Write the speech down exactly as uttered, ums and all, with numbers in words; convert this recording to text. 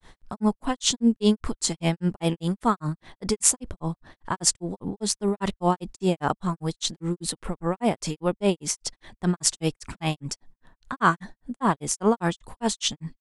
on a question being put to him by Lin Fang, a disciple, as to what was the radical idea upon which the rules of propriety were based, the master exclaimed, "Ah, that is a large question.